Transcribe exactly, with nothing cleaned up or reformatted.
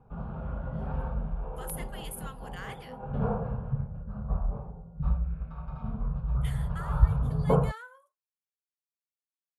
Você conheceu a muralha? Ai, que legal!